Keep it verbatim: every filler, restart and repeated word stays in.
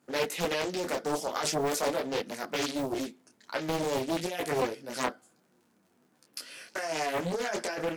ในเทนนต์เดียวกับตัวของ Azure Website ดอท เน็ต นะครับไปอยู่อีกอันนึงเลยแยกกันเลยนะครับแต่เมื่อกลายเป็น